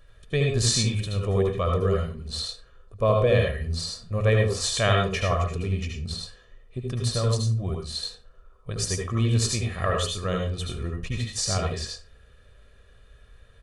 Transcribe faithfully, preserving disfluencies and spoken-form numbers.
being deceived and avoided by the Romans, the barbarians, not able to stand the charge of the legions, hid themselves in the woods, whence they grievously harassed the Romans with repeated sallies.